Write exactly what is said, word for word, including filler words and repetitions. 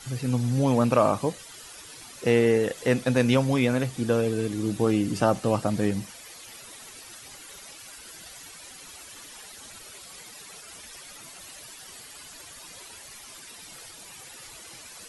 está haciendo un muy buen trabajo. Eh, en, entendió muy bien el estilo del, del grupo y, y se adaptó bastante bien.